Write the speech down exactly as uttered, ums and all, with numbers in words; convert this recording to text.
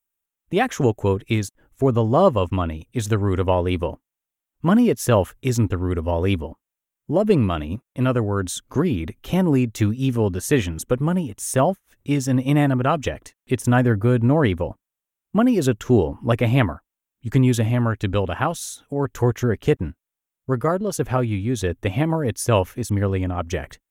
The actual quote is, "For the love of money is the root of all evil." Money itself isn't the root of all evil. Loving money, in other words, greed, can lead to evil decisions, but money itself is an inanimate object. It's neither good nor evil. Money is a tool, like a hammer. You can use a hammer to build a house or torture a kitten. Regardless of how you use it, the hammer itself is merely an object.